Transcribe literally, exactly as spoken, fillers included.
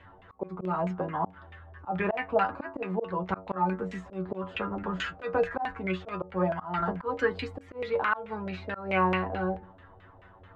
kot glasbeno. A bi rekla, kaj te je vodilo v ta korak, da si se odločila, da boš, to je pred kratkim išel, da povem, Ana. Tako, to je čisto sveži album, išel je uh,